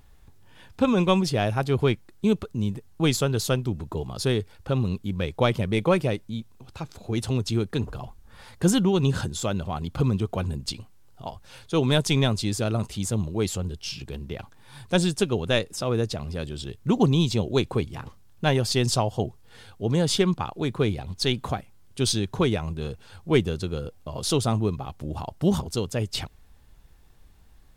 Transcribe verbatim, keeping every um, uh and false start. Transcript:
喷门关不起来，它就会因为你的胃酸的酸度不够嘛，所以喷门一没关起来，没关起来一它回冲的机会更高。可是如果你很酸的话，你喷门就关很紧。哦，所以我们要尽量其实是要让提升我们胃酸的质跟量。但是这个我再稍微再讲一下，就是如果你已经有胃溃疡，那要先稍后，我们要先把胃溃疡这一块，就是溃疡的胃的这个、呃、受伤部分把它补好，补好之后再抢。